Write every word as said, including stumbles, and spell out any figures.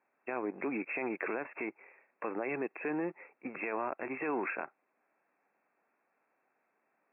rozdziały drugiej Księgi Królewskiej poznajemy czyny i dzieła Elizeusza.